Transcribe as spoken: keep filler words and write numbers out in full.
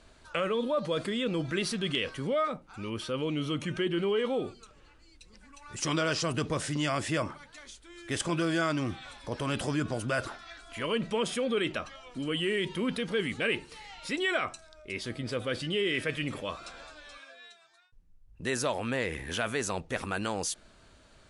Un endroit pour accueillir nos blessés de guerre, tu vois? Nous savons nous occuper de nos héros. Et si on a la chance de pas finir infirme, qu'est-ce qu'on devient, nous, quand on est trop vieux pour se battre? Tu auras une pension de l'État. Vous voyez, tout est prévu. Allez, signez là. Et ceux qui ne savent pas signer, faites une croix. Désormais, j'avais en permanence